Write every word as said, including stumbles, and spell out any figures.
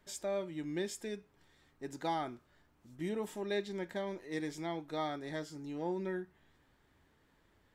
stuff. You missed it. It's gone. Beautiful legend account. It is now gone. It has a new owner.